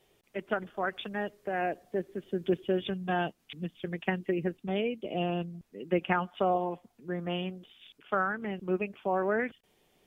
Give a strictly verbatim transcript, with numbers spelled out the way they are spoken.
It's unfortunate that this is a decision that Mister McKenzie has made, and the council remains firm in moving forward.